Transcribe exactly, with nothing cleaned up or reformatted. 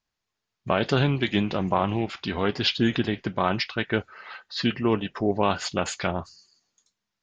Weiterhin beginnt am Bahnhof die heute stillgelegte Bahnstrecke Szydło–Lipowa–Śląska.